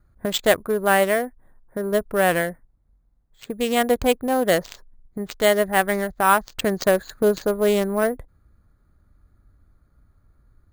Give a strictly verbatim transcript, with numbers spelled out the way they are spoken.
Her step grew lighter, her lip redder. She began to take notice, instead of having her thoughts turn so exclusively inward.